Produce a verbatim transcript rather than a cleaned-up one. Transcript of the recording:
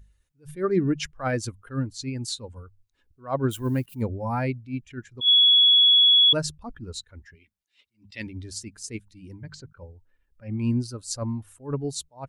The fairly rich prize of currency and silver, the robbers were making a wide detour to the less populous country, intending to seek safety in Mexico by means of some fordable spot